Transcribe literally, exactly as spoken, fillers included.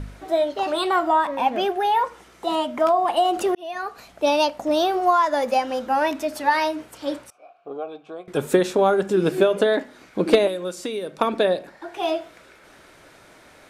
Then clean a lot everywhere. Then go into here. Then clean water. Then we're going to try and taste it. We're going to drink the fish water through the filter. Okay, let's see it. Pump it. Okay.